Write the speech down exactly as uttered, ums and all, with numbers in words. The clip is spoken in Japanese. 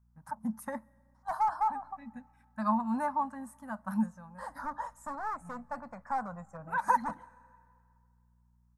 食べてだからね本当に好きだったんですよね。すごい選択ってカードですよね